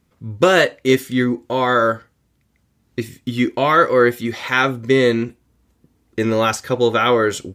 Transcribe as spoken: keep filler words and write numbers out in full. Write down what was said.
But if you are, if you are, or if you have been in the last couple of hours